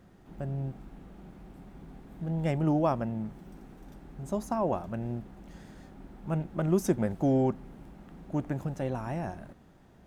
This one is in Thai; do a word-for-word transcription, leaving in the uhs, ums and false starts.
มันมันไงไม่รู้ว่ะมันมันเศร้าๆอ่ะมันมันมันรู้สึกเหมือนกูกูเป็นคนใจร้ายอ่ะ